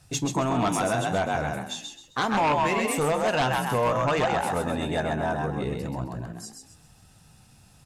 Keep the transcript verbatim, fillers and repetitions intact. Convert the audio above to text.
اش میکنه اون مسئلهش برقرارش. اما بریم سراغ رفتارهای افراد نگران درباره اعتماد به نفس.